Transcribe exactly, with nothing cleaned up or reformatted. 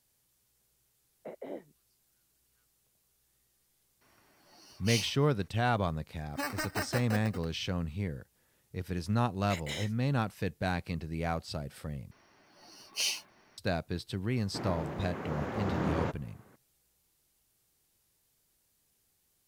Make sure the tab on the cap is at the same angle as shown here. If it is not level, it may not fit back into the outside frame. Step is to reinstall the pet door into the opening.